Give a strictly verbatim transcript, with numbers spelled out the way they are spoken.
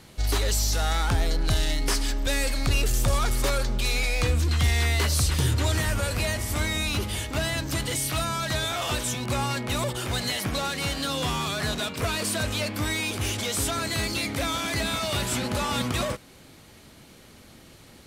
Your silence, beg me for forgiveness. We'll never get free, lamb to the slaughter. What you gonna do when there's blood in the water? The price of your greed, your son and your daughter. What you gonna do?